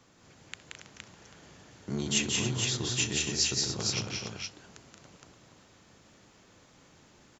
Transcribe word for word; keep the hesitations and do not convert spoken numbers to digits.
Ничего не случается дважды.